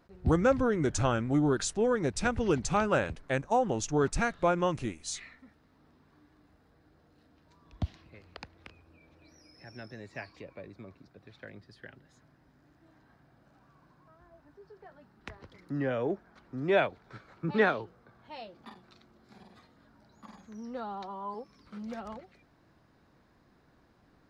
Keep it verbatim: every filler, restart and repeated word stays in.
remembering the time we were exploring a temple in Thailand and almost were attacked by monkeys. Okay. We have not been attacked yet by these monkeys, but they're starting to surround us. Have you just got, like, no. No. Hey. No. Hey. No. No.